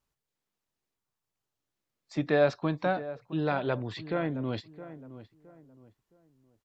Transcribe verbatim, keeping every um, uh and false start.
Si te das cuenta, la, la música en nuestra